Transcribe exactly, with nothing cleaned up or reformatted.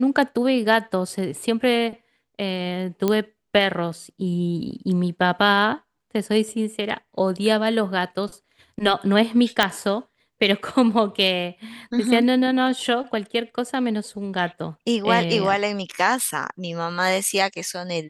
Nunca tuve gatos, eh, siempre eh, tuve perros y, y mi papá, te soy sincera, odiaba los gatos. No, no es mi caso, pero como que decía, Ujú. no, no, no, yo cualquier cosa menos un gato. Igual, Eh, igual en mi casa, mi mamá decía que son el